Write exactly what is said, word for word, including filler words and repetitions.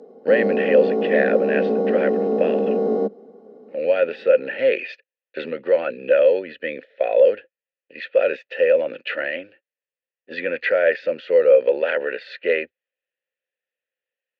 Raymond hails a cab and asks the driver to follow. And why the sudden haste? Does McGraw know he's being followed? Did he spot his tail on the train? Is he going to try some sort of elaborate escape?